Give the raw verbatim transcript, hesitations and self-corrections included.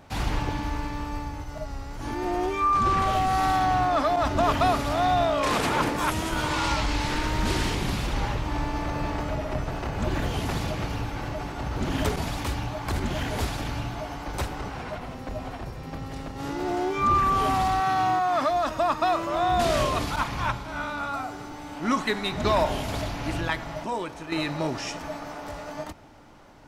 Look at me go. It's like poetry in motion.